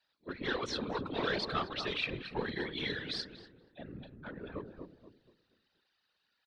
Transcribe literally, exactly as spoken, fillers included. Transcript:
We're here with some more glorious conversation for your ears, and I really hope